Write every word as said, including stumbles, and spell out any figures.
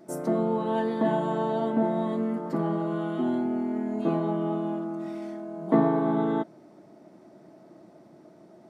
Sto alla montagna.